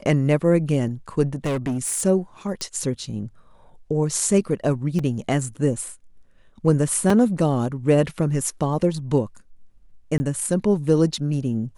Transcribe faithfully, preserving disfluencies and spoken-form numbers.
and never again could there be so heart-searching or sacred a reading as this, when the Son of God read from his Father's book in the simple village meeting